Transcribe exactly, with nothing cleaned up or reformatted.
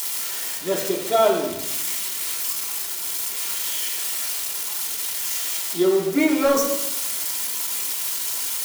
vertical יהודי לא